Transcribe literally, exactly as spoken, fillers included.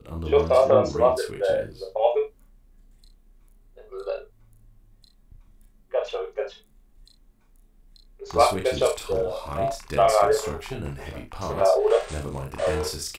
on the rate switches. The switches' tall height, dense construction, and heavy parts, never mind the densest